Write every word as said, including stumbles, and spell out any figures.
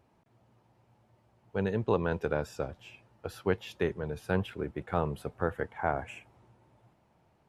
When implemented as such, a switch statement essentially becomes a perfect hash.